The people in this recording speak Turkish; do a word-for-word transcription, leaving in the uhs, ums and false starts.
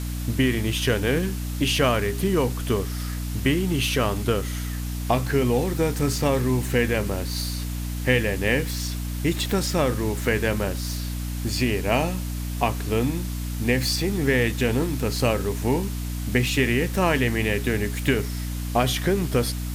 Bir nişanı, işareti yoktur. Bir nişandır. Akıl orada tasarruf edemez. Hele nefs hiç tasarruf edemez. Zira aklın, nefsin ve canın tasarrufu beşeriyet alemine dönüktür. Aşkın tas